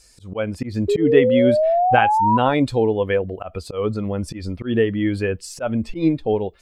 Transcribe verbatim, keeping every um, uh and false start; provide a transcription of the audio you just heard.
When season two debuts, that's nine total available episodes. And when season three debuts, it's seventeen total